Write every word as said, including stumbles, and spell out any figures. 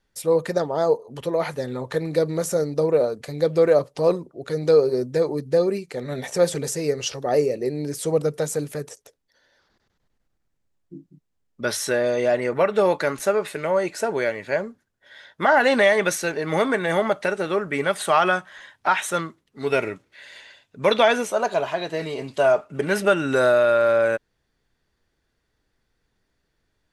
بس هو كده معاه بطولة واحدة، يعني لو كان جاب مثلا دوري، كان جاب دوري أبطال وكان دو... دو... والدوري كان هنحسبها ثلاثية مش رباعية، لأن السوبر ده بتاع السنة اللي فاتت. بس آه، يعني برضه هو كان سبب في ان هو يكسبه، يعني فاهم. ما علينا يعني، بس المهم ان هما التلاتة دول بينافسوا على احسن مدرب. برضو عايز اسألك على حاجة تاني. انت بالنسبة